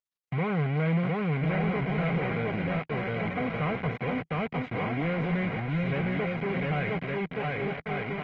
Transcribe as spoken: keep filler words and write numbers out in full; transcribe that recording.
মই অনলাইনত মই অনলাইনত কথা তাৰ পাছত তাৰ পাছত লেপটপটো